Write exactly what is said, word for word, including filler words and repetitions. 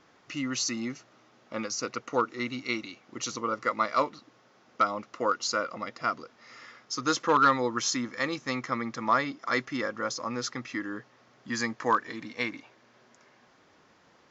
P receive, and it's set to port eighty eighty, which is what I've got my outbound port set on my tablet. So this program will receive anything coming to my I P address on this computer using port eighty eighty.